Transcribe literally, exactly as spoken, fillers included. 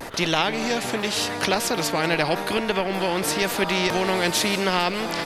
Die Lage hier finde ich klasse. Das war einer der Hauptgründe, warum wir uns hier für die Wohnung entschieden haben.